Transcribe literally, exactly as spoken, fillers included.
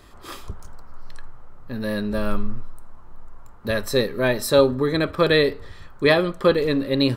And then um, that's it, right? So we're gonna put it, we haven't put it in any